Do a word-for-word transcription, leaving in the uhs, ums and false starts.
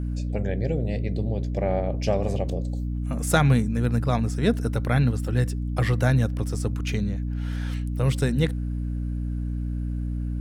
программирования и думают про Java-разработку. Самый, наверное, главный совет — это правильно выставлять ожидания от процесса обучения. Потому что некоторые